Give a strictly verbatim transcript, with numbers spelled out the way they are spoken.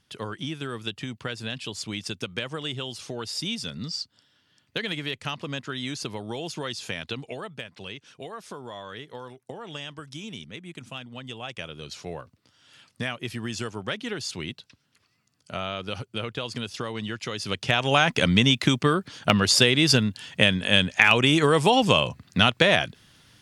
or either of the two presidential suites at the Beverly Hills Four Seasons, they're going to give you a complimentary use of a Rolls-Royce Phantom or a Bentley or a Ferrari or or a Lamborghini. Maybe you can find one you like out of those four. Now, if you reserve a regular suite, uh, the the hotel is going to throw in your choice of a Cadillac, a Mini Cooper, a Mercedes, and and an Audi or a Volvo. Not bad.